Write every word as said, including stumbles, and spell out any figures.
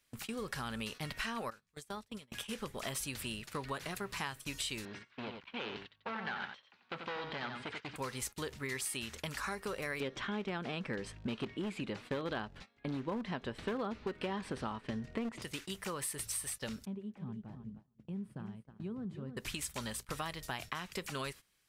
fuel economy, and power, resulting in a capable S U V for whatever path you choose, be it paved or not. The fold-down sixty forty split rear seat and cargo area tie-down anchors make it easy to fill it up, and you won't have to fill up with gas as often thanks to the Eco Assist system and Econ button. Inside, you'll enjoy the peacefulness provided by active noise